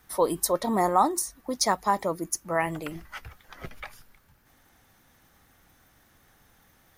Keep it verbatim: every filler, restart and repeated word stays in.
for its watermelons, which are part of its branding.